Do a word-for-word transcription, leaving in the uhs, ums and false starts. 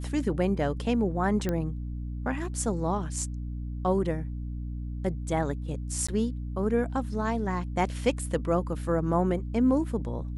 Through the window came a wandering, perhaps a lost, odor. A delicate, sweet odor of lilac that fixed the broker for a moment immovable.